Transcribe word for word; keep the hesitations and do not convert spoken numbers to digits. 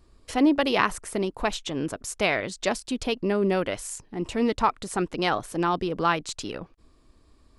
If anybody asks any questions upstairs, just you take no notice, and turn the talk to something else, and I'll be obliged to you.